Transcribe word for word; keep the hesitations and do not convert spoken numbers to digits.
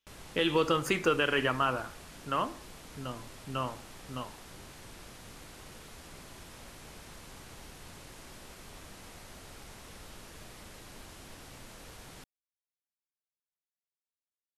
El botoncito de rellamada, ¿no? No, no, no.